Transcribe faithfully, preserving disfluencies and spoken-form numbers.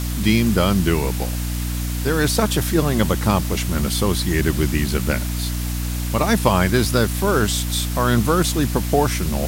deemed undoable. There is such a feeling of accomplishment associated with these events. What I find is that firsts are inversely proportional